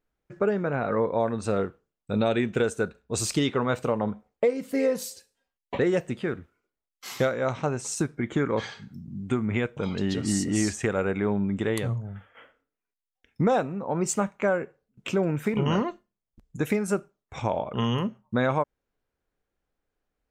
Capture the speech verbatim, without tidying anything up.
hjälpa dig med det här? Och Arnold så här, not interested. Och så skriker de efter honom, atheist! Det är jättekul. Jag, jag hade superkul åt dumheten oh, i, i, i hela religion-grejen. Oh. Men om vi snackar klonfilmer. Mm. Det finns ett par. Mm. Men jag har